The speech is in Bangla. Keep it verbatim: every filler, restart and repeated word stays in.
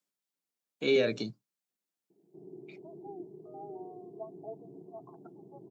এই আরকি।